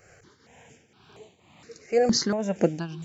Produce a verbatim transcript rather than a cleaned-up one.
фильм слезы под дождем